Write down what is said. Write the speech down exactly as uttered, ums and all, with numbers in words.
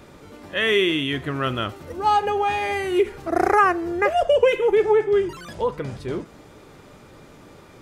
Hey, you can run now. Run away! Run! Welcome to